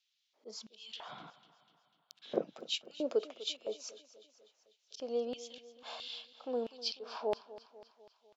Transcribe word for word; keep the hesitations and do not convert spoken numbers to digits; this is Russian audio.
Сбер, почему не подключается телевизор к моему телефону?